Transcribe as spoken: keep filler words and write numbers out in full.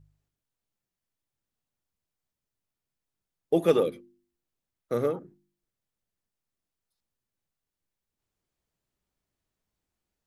O kadar. Hı hı.